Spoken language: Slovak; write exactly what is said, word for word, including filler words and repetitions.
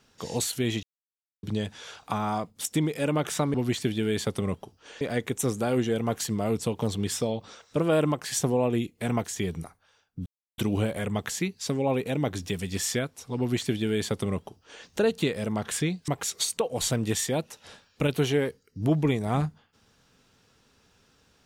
osviežiť a s tými Air Maxami vyšli v deväťdesiatom roku. Aj keď sa zdajú, že Air Maxi majú celkom zmysel, prvé Air Maxi sa volali Air Max jeden. Druhé Air Maxi sa volali Air Max deväťdesiat, lebo vyšli v deväťdesiatom roku. Tretie Air Maxi, Max sto osemdesiat, pretože bublina